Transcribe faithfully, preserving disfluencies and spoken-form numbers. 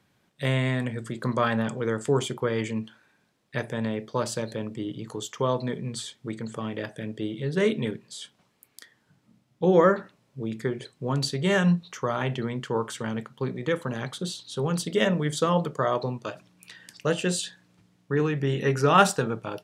And if we combine that with our force equation, F N A plus F N B equals twelve newtons, we can find F N B is eight newtons. Or we could once again try doing torques around a completely different axis. So once again, we've solved the problem, but let's just really be exhaustive about